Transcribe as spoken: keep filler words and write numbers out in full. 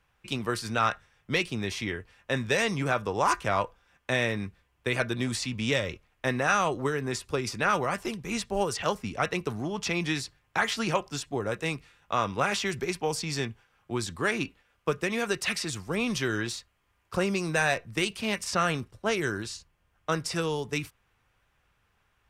making versus not making this year. And then you have the lockout, and they had the new C B A. And now we're in this place now where I think baseball is healthy. I think the rule changes actually help the sport. I think um, last year's baseball season was great, but then you have the Texas Rangers claiming that they can't sign players until they